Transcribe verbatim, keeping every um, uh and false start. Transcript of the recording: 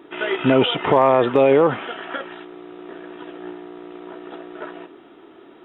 No surprise there.